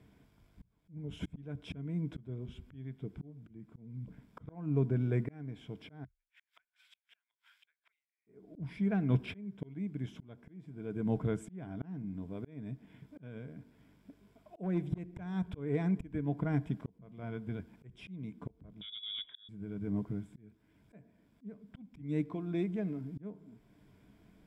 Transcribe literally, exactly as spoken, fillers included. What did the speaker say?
uno sfilacciamento dello spirito pubblico, un crollo del legame sociale. Usciranno cento libri sulla crisi della democrazia all'anno, va bene? Eh, o è vietato, è antidemocratico parlare, della, è cinico parlare della crisi della democrazia. Eh, io, tutti i miei colleghi hanno... Io,